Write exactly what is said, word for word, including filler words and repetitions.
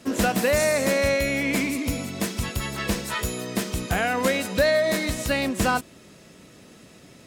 Day. Every day seems a